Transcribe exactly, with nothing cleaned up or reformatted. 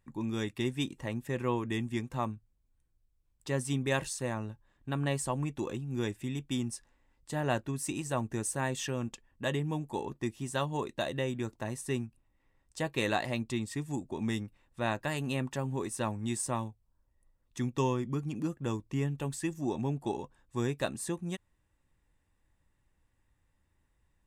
của người kế vị Thánh Phêrô đến viếng thăm. Cha Jean Bercel, năm nay sáu mươi tuổi, người Philippines, cha là tu sĩ dòng thừa Sai Sơn, đã đến Mông Cổ từ khi giáo hội tại đây được tái sinh. Cha kể lại hành trình sứ vụ của mình và các anh em trong hội dòng như sau. Chúng tôi bước những bước đầu tiên trong sứ vụ ở Mông Cổ với cảm xúc nhất